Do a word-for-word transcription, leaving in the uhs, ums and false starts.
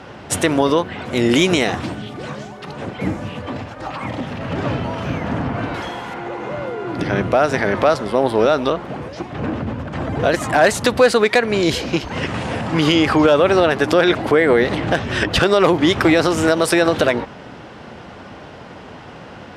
Este modo en línea. Déjame en paz, déjame en paz, nos vamos volando. A ver, a ver si tú puedes ubicar mi mi jugador durante todo el juego, eh. Yo no lo ubico, yo nada más estoy dando tranquilo.